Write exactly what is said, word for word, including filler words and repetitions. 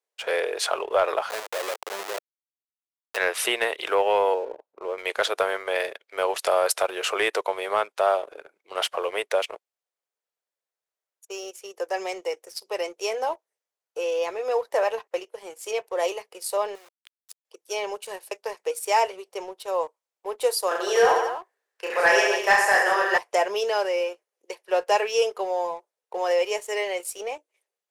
sé, saludar a la gente, hablar con ella en el cine. Y luego, luego en mi caso también me, me gusta estar yo solito con mi manta, unas palomitas, ¿no? Sí, sí, totalmente, te súper entiendo. Eh, a mí me gusta ver las películas en cine, por ahí las que son, que tienen muchos efectos especiales, viste, mucho, mucho sonido, que por ahí en mi casa no las termino de, de explotar bien como, como debería ser en el cine.